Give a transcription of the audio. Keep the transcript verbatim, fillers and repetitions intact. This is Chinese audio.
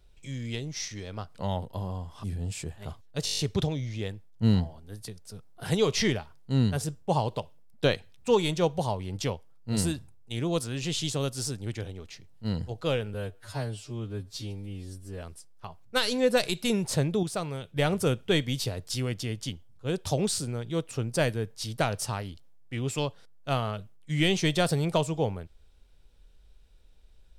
语言学嘛。哦哦，语言学啊，而且不同语言，嗯，哦，那这这很有趣啦，嗯，但是不好懂。对，做研究不好研究，可是你如果只是去吸收的知识，你会觉得很有趣。嗯，我个人的看书的经历是这样子。好，那因为在一定程度上呢，两者对比起来极为接近，可是同时呢，又存在着极大的差异。比如说，呃，语言学家曾经告诉过我们，